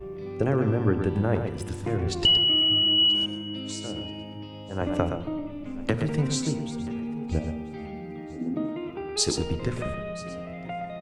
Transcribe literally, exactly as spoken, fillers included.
Then I remembered that night is the fairest sun, and I thought, everything sleeps, so it would be different.